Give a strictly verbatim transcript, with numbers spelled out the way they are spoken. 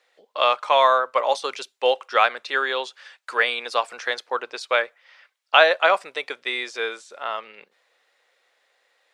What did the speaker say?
uh, car, but also just bulk dry materials. Grain is often transported this way. I, I often think of these as um,